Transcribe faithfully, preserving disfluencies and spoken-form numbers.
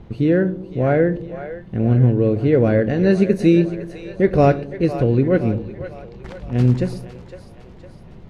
here wired and one whole row here wired, and as you can see, your clock is totally working. And just